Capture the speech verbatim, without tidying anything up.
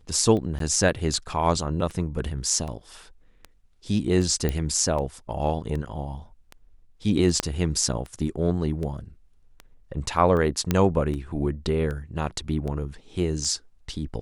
The Sultan has set his cause on nothing but himself. He is to himself all in all. He is to himself the only one, and tolerates nobody who would dare not to be one of his people.